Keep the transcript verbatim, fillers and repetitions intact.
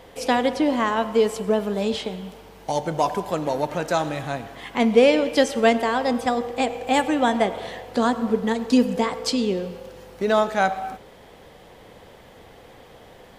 started to have this revelation ออกไปบอกทุกคนบอกว่าพระเจ้าไม่ให้ and they just went out and tell everyone that God would not give that to you พี่น้องครับ